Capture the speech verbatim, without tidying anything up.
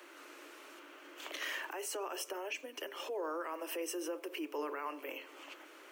I saw astonishment and horror on the faces of the people around me.